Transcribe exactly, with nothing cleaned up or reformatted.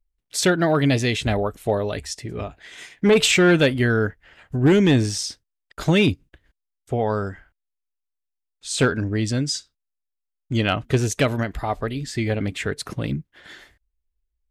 certain organization I work for likes to uh, make sure that your room is clean for certain reasons, you know, because it's government property, so you got to make sure it's clean.